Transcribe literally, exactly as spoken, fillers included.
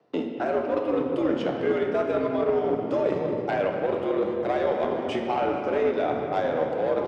Aeroportul Tulcea, prioritatea numărul doi, aeroportul Craiova și al treilea aeroport